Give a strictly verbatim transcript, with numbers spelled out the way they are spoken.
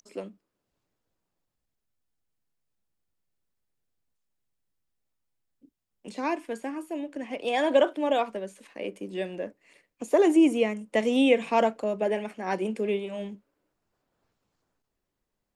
اصلا. مش عارفه، بس انا حاسه ممكن أح... يعني انا جربت مره واحده بس في حياتي الجيم ده. حاسه لذيذ، يعني تغيير حركه بدل ما احنا قاعدين طول اليوم.